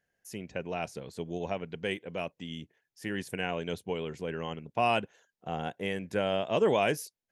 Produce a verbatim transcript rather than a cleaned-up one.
seen Ted Lasso. So we'll have a debate about the series finale. No spoilers later on in the pod. Uh, and uh, otherwise,